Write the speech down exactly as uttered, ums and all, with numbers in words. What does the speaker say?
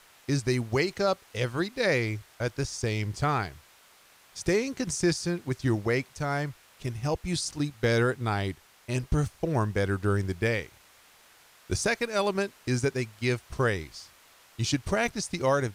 is they wake up every day at the same time. Staying consistent with your wake time can help you sleep better at night and perform better during the day. The second element is that they give praise. You should practice the art of